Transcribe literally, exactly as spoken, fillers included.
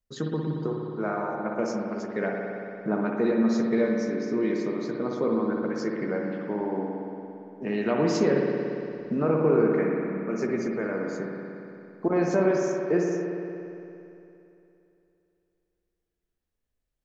Pues un poquito, la, la frase me parece que era, la materia no se crea ni se destruye, solo se transforma, me parece que la dijo eh, Lavoisier, no recuerdo de qué año, pero me parece que siempre la dice. Pues, sabes, es